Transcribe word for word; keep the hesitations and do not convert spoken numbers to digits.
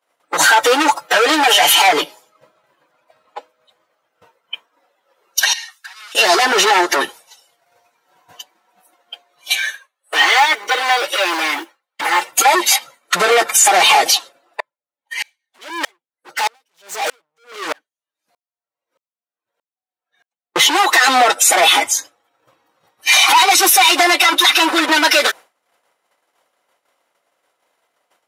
وخاطيني قالوا لي نرجع في حالي. اعلام وجنا وطن وعاد درنا الاعلام مع الثالث درنا التصريحات شنو كعمر التصريحات. علاش السعيد انا كنطلع كنقول بنا ما كيدخل